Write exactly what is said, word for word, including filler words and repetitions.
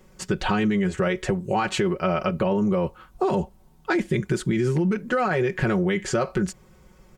the timing is right to watch a, a golem go, oh, I think this weed is a little bit dry. And it kind of wakes up and